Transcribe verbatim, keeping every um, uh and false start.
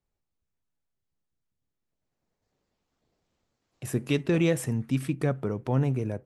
Dice, ¿qué teoría científica propone que la